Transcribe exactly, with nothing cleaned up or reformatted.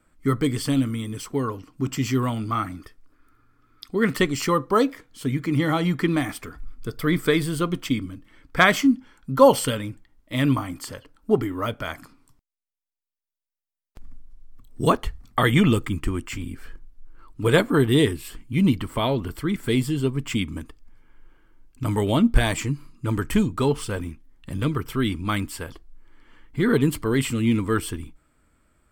your biggest enemy in this world, which is your own mind. We're going to take a short break so you can hear how you can master the three phases of achievement: passion, goal setting, and mindset. We'll be right back. What are you looking to achieve? Whatever it is, you need to follow the three phases of achievement. Number one, passion. Number two, goal setting. And number three, mindset. Here at Inspirational University,